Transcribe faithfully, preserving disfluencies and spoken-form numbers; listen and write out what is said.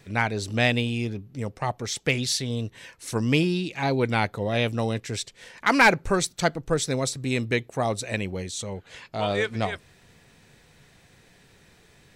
not as many, you know, proper spacing. For me, I would not go. I have no interest. I'm not a pers- type of person that wants to be in big crowds anyway, so uh, well, if, no. If,